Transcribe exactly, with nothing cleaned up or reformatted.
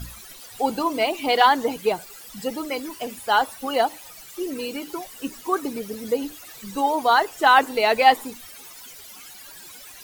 ਉਦੋਂ ਮੈਂ ਹੈਰਾਨ ਰਹਿ ਗਿਆ ਜਦੋਂ ਮੈਨੂੰ ਅਹਿਸਾਸ ਹੋਇਆ ਕਿ ਮੇਰੇ ਤੋਂ ਇੱਕੋ ਡਿਲੀਵਰੀ ਲਈ ਦੋ ਵਾਰ ਚਾਰਜ ਲਿਆ ਗਿਆ ਸੀ।